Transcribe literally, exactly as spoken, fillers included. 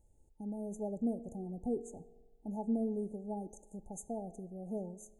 I may as well admit that I am a poacher, and have no legal right to the prosperity of your hills.